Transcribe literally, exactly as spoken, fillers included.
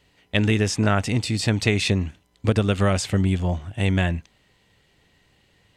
and lead us not into temptation, but deliver us from evil. Amen.